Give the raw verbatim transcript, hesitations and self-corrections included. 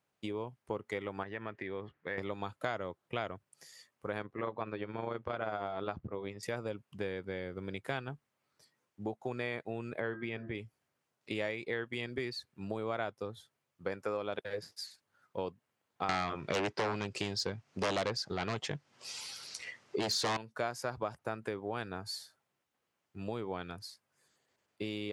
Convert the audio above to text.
porque lo más llamativo es lo más caro, claro. Por ejemplo, cuando yo me voy para las provincias del- de, de Dominicana, busco un, e- un Airbnb y hay Airbnbs muy baratos, veinte dólares o um, he visto uno en quince dólares la noche y son casas bastante buenas, muy buenas. Y